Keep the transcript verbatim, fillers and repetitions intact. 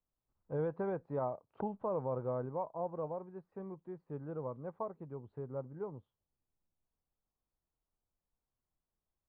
Evet evet ya, Tulpar var galiba. Abra var, bir de Semruk diye serileri var. Ne fark ediyor bu seriler biliyor musun?